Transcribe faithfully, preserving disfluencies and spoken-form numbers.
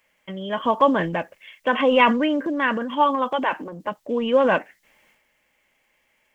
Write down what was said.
อันนี้แล้วเขาก็เหมือนแบบจะพยายามวิ่งขึ้นมาบนห้องแล้วก็แบบเหมือนตะกุยว่าแบบ